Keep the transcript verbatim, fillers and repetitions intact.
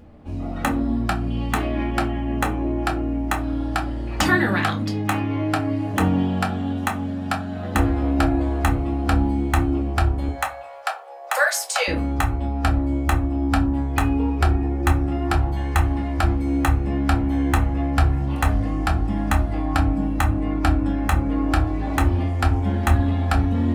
Turn around. Verse two.